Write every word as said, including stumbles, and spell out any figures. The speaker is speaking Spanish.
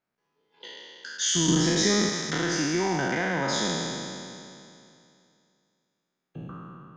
Su recepción recibió una gran ovación.